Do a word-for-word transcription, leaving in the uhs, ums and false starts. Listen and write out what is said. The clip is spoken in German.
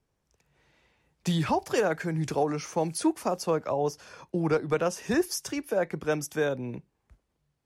Die Haupträder können hydraulisch vom Zugfahrzeug aus oder über das Hilfstriebwerk gebremst werden.